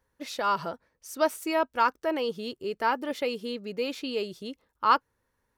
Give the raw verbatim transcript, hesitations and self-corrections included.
शाह् स्वस्य प्राक्तनैः एतादृशैः विदेशीयैः आक्रमणैः